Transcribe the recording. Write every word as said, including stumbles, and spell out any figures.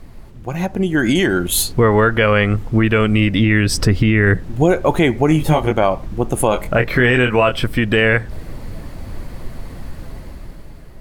What happened to your ears? Where we're going, we don't need ears to hear. What? Okay, what are you talking about? What the fuck? I created Watch If You Dare.